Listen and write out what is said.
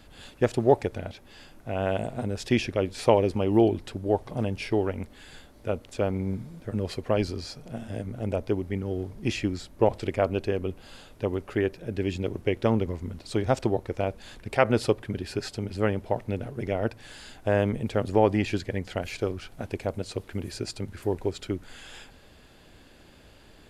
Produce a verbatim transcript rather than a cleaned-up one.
You have to work at that. Uh, and as Taoiseach, I saw it as my role to work on ensuring that um, there are no surprises um, and that there would be no issues brought to the Cabinet table that would create a division that would break down the government. So you have to work at that. The Cabinet subcommittee system is very important in that regard, um, in terms of all the issues getting thrashed out at the Cabinet subcommittee system before it goes to